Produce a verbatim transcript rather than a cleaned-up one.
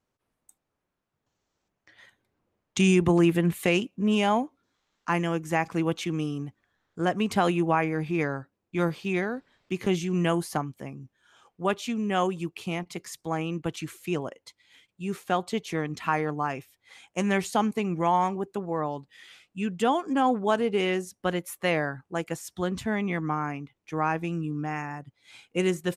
Do you believe in fate, Neo? I know exactly what you mean. Let me tell you why you're here. You're here because you know something. What you know you can't explain, but you feel it. You felt it your entire life. And there's something wrong with the world. You don't know what it is, but it's there, like a splinter in your mind, driving you mad. It is the